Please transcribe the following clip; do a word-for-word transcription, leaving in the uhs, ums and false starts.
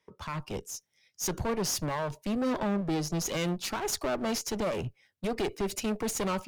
pockets. Support a small female-owned business and try Scrub Mace today. You'll get fifteen percent off